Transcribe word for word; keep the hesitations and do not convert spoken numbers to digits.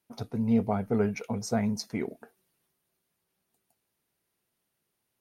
to the nearby village of Zanesfield.